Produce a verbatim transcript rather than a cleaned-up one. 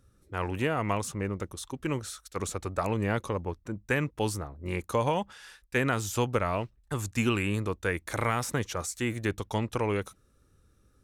na ľudia a mal som jednu takú skupinu, s ktorou sa to dalo nejako, lebo ten, ten poznal niekoho, ten nás zobral v Dili do tej krásnej časti, kde to kontrolujú ako